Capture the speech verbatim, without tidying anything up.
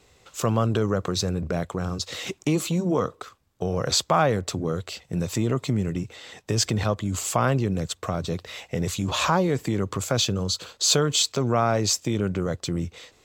from underrepresented backgrounds. If you work or aspire to work in the theater community, this can help you find your next project. And if you hire theater professionals, search the Rise Theater Directory